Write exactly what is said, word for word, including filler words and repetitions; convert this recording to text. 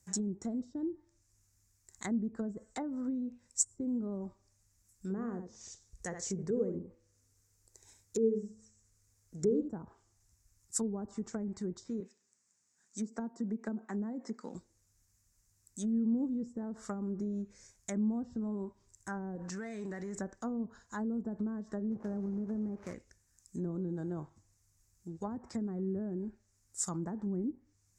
the intention, and because every single match that you're doing is data for what you're trying to achieve. You start to become analytical. You move yourself from the emotional uh, drain that is that, oh, I lost that match, that means that I will never make it. No, no, no, no. What can I learn from that win?